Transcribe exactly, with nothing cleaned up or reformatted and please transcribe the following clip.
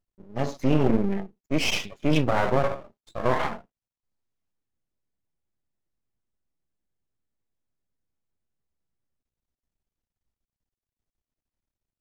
الناس دي مفيش مفيش بعدها بصراحة.